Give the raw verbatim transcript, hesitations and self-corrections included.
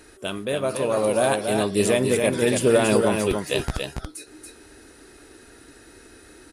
També va col·laborar en el disseny de cartells durant el conflicte.